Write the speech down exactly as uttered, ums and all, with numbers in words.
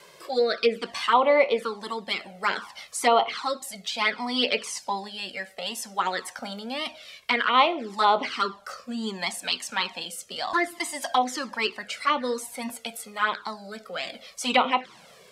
cool is the powder is a little bit rough, so it helps gently exfoliate your face while it's cleaning it, and I love how clean this makes my face feel. Plus, this is also great for travel since it's not a liquid, so you don't have